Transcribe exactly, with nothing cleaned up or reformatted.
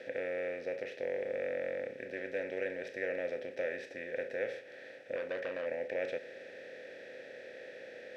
e, zato što dividendu reinvestira nazad u taj isti E T F, e, dakle ne moramo plaćati